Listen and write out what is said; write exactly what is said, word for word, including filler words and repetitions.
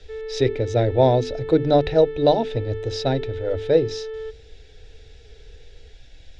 Sick as I was, I could not help laughing at the sight of her face.